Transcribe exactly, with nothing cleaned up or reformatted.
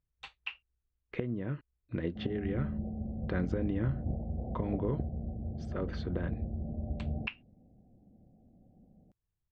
Kenya, Nigeria, Tanzania, Congo, South Sudan.